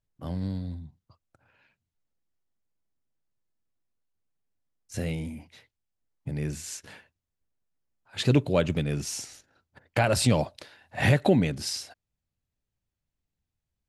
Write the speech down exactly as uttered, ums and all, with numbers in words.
Hum, sim, Menezes. Acho que é do Código Menezes. Cara, assim, ó, recomendo.